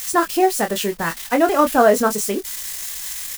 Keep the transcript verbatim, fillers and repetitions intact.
It's not here, said the shrewd bat. I know the old fellow is not asleep.